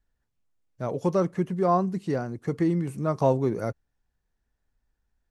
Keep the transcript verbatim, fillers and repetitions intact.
Ya o kadar kötü bir andı ki yani köpeğim yüzünden kavga ediyor.